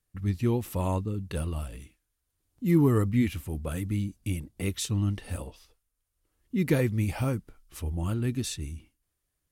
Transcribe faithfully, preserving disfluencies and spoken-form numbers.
with your father Delay. You were a beautiful baby in excellent health. You gave me hope for my legacy.